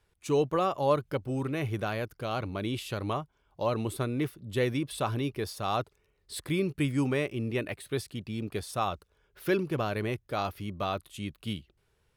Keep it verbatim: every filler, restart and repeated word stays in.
چوپڑا اور کپور نے ہدایت کار منیش شرما اور مصنف جے دیپ ساہنی کے ساتھ اسکرین پری ویو میں انڈین ایکسپریس کی ٹیم کے ساتھ فلم کے بارے میں کافی بات چیت کی۔